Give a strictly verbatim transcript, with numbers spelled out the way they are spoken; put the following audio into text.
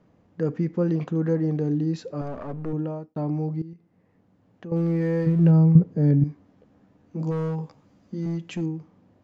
The people included in the list are Abdullah Tarmugi, Tung Yue Nang and Goh Ee Choo.